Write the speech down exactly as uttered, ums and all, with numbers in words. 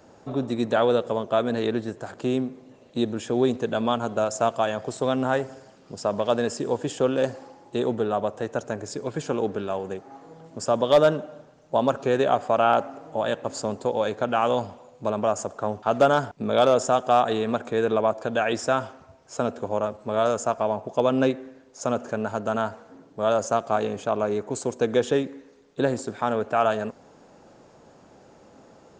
guddiga dacwada qaban qaaminaya lajid tahkiim iyo bulshaweynta dhamaan hadda saaqa ayaan ku sugannahay musaabaqadana si official ah ee u bilaabatay tartanka si official u bilowday musaabaqadan waa markeedii afaraad oo ay qabsanto oo ay ka dhacdo Balanbala sub county haddana magaalada saaqa ayay markeedii labaad ka dhacaysaa sanadka hore magaalada saaqa baan ku qabanay sanadkan haddana magaalada saaqa ay insha Allah ay ku suurta gashay ilaahay subhanahu wa ta'ala